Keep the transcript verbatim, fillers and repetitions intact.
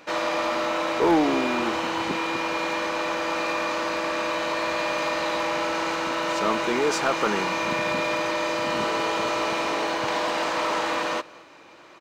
Oh, something is happening.